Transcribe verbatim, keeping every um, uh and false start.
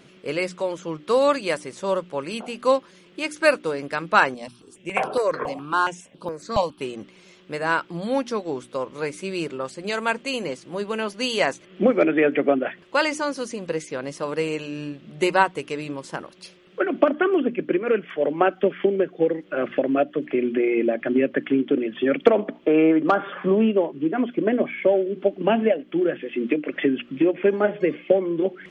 Él es consultor y asesor político y experto en campañas, director de Mass Consulting. Me da mucho gusto recibirlo. Señor Martínez, muy buenos días. Muy buenos días, Yoconda. ¿Cuáles son sus impresiones sobre el debate que vimos anoche? Bueno, partamos de que primero el formato fue un mejor uh, formato que el de la candidata Clinton y el señor Trump, eh, más fluido, digamos que menos show, un poco más de altura se sintió porque se discutió, fue más de fondo